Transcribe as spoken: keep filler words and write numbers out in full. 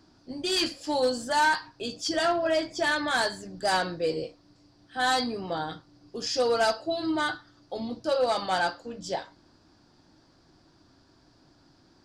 ndifuza ikirahure cy'amazi bwa mbere, hanyuma ushobora kumpa umutobe wa marakuja.